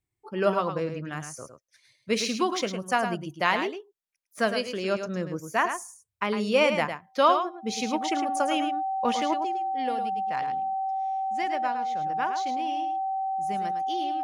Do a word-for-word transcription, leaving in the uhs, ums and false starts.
לא הרבה יודעים לעשות. ושיווק של מוצר דיגיטלי צריך להיות מבוסס על ידע טוב בשיווק של מוצרים או שירותים לא דיגיטליים. זה דבר ראשון. דבר שני, זה מתאים